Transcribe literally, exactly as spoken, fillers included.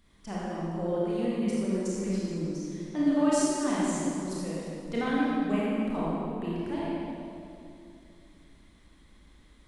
Telephone called the Unionist Women's Committee rooms, and the voice of Hyacinth was heard, demanding when the poem would be declared.